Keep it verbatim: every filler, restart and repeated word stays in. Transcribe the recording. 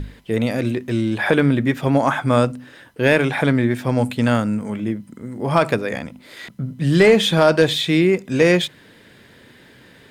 يعني ال- الحلم اللي بيفهمه أحمد غير الحلم اللي بيفهمه كنان، واللي وهكذا يعني. ليش هذا الشيء؟ ليش